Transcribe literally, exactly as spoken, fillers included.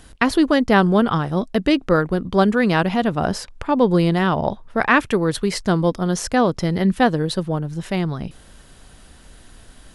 As we went down one aisle, a big bird went blundering out ahead of us, probably an owl, for afterwards we stumbled on a skeleton and feathers of one of the family.